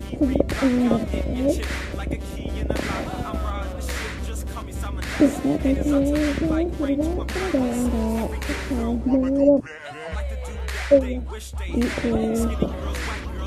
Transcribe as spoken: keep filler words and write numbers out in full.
Wish they